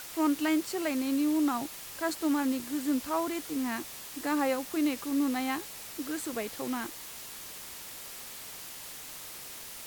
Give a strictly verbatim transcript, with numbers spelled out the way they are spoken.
Frontline सोलायनायनि उनाव कास्ट'मारनि गोजोनथाव रेटिंआ गाहायाव फैनायखौ नुनाया गोसो बायथावना।